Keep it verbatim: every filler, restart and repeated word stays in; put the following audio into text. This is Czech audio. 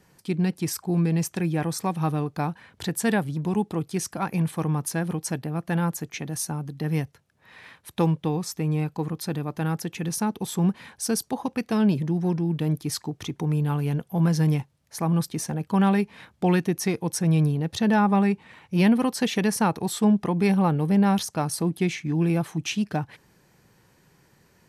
Dne tisku ministr Jaroslav Havelka, předseda výboru pro tisk a informace v roce devatenáct set šedesát devět. V tomto, stejně jako v roce devatenáct set šedesát osm, se z pochopitelných důvodů Den tisku připomínal jen omezeně. Slavnosti se nekonaly, politici ocenění nepředávali, jen v roce šedesát osm proběhla novinářská soutěž Julia Fučíka.